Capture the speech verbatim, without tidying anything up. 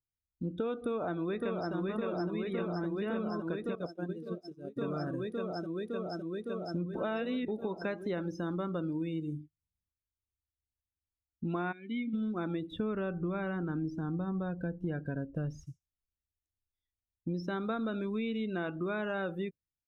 Mtoto ameweka msamaha manjano katika pande zote za duara. Mpwali uko kati ya misambamba miwili. Mwalimu amechora duara na misambamba kati ya karatasi. Misambamba miwili na duara viko